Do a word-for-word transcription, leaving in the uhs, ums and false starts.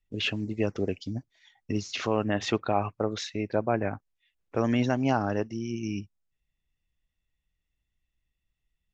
eles chamam de viatura aqui, né? Eles te fornecem o carro para você trabalhar. Pelo menos na minha área de,